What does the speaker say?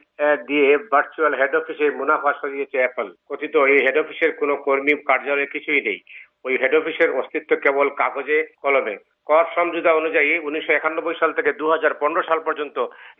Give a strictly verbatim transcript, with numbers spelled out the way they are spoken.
দিয়ে virtual head অফিসে মুনাফা সরিয়েছে অ্যাপল। কথিত এই হেড অফিসের কোনো কর্মী কার্যালয়ে কিছুই নেই, ওই হেড অফিসের অস্তিত্ব কেবল কাগজে কলমে। কর সমঝোতা অনুযায়ী উনিশশো একানব্বই সাল থেকে দু হাজার পনেরো সাল পর্যন্ত